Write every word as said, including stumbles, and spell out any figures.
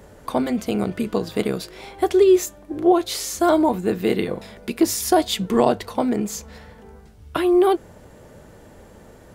commenting on people's videos, at least watch some of the video, because such broad comments are not